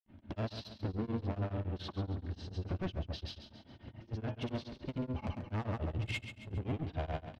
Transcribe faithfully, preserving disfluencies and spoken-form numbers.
That's the reason why school is the first place. It's not just imparting knowledge to the impact,